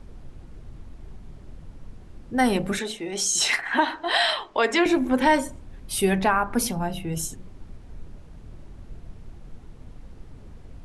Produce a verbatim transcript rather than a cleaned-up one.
那也不是学习，我就是不太学渣，不喜欢学习。